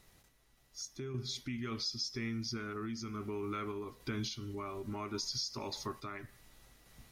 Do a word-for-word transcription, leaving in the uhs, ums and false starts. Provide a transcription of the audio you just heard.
Still, Spiegel sustains a reasonable level of tension while Modesty stalls for time.